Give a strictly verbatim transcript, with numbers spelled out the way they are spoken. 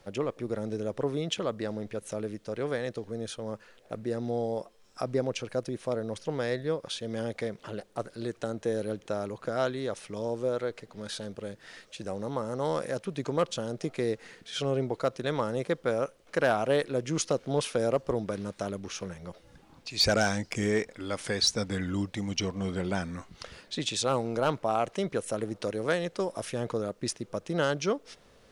La più grande della provincia, l'abbiamo in piazzale Vittorio Veneto, quindi insomma abbiamo, abbiamo cercato di fare il nostro meglio assieme anche alle, alle tante realtà locali, a Flover che come sempre ci dà una mano e a tutti i commercianti che si sono rimboccati le maniche per creare la giusta atmosfera per un bel Natale a Bussolengo. Ci sarà anche la festa dell'ultimo giorno dell'anno? Sì, ci sarà un gran party in piazzale Vittorio Veneto a fianco della pista di pattinaggio.